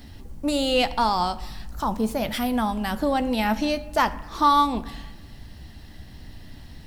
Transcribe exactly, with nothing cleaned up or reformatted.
มีเอ่อของพิเศษให้น้องนะคือวันนี้พี่จัดห้อง